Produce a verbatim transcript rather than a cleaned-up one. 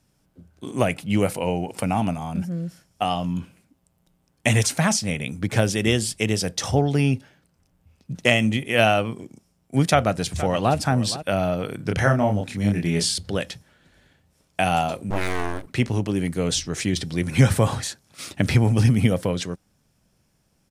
like U F O phenomenon. Mm-hmm. Um, and it's fascinating because it is it is a totally and uh, we've talked about this before. A lot of times uh, the paranormal community is split. Uh, where people who believe in ghosts refuse to believe in U F Os, and people who believe in U F Os were